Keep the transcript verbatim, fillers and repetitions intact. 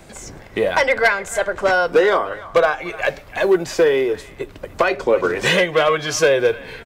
Yeah. Underground supper club. They are, but I, I, I wouldn't say it's it, like Fight Club or anything, but I would just say that